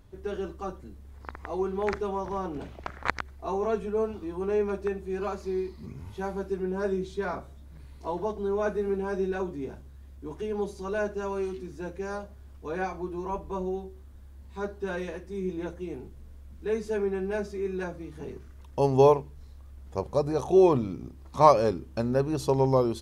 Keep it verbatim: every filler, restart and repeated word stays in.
يبتغي القتل أو الموت مظانة، أو رجل بغنيمة في رأس شافة من هذه الشاف أو بطن واد من هذه الأودية، يقيم الصلاة ويؤتي الزكاة ويعبد ربه حتى يأتيه اليقين، ليس من الناس إلا في خير. انظر، طب قد يقول قائل النبي صلى الله عليه وسلم